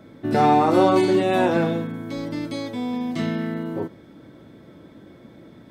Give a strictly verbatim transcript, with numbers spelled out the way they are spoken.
Kalau мне